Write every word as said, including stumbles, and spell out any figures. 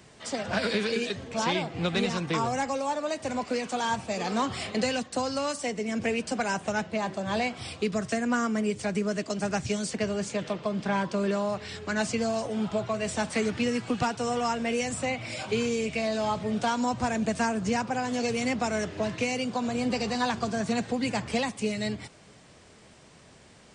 Sí, y, claro, sí, no tiene sentido. Ahora con los árboles tenemos cubierto las aceras, ¿no? Entonces los toldos se tenían previsto para las zonas peatonales y por temas administrativos de contratación se quedó desierto el contrato y lo, bueno, ha sido un poco desastre. Yo pido disculpas a todos los almerienses y que lo apuntamos para empezar ya para el año que viene para cualquier inconveniente que tengan las contrataciones públicas, que las tienen.